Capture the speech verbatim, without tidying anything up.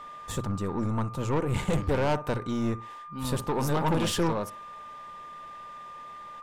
Все там делал, и монтажер, и оператор, и все, что он, он решил...